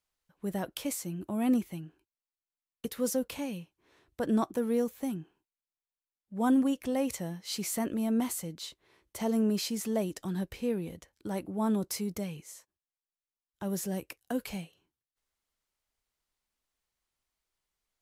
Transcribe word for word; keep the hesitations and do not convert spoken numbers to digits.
without kissing or anything. It was okay, but not the real thing. One week later, she sent me a message telling me she's late on her period, like one or two days. I was like, okay.